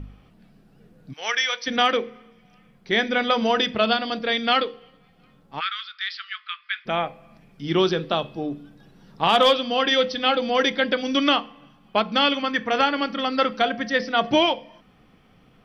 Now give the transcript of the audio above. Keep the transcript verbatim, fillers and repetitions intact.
మోడీ వచ్చినాడు, కేంద్రంలో మోడీ ప్రధానమంత్రి అయినాడు. ఆ రోజు దేశం యొక్క అప్పు ఎంత, ఈ రోజు ఎంత అప్పు? ఆ రోజు మోడీ వచ్చినాడు, మోడీ కంటే ముందున్న పద్నాలుగు మంది ప్రధానమంత్రులందరూ కలిపి చేసిన అప్పు